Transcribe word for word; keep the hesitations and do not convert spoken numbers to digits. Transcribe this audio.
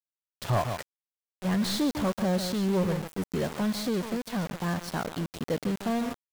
talk。杨氏头壳是以我们自己的方式分享大小议题的地方。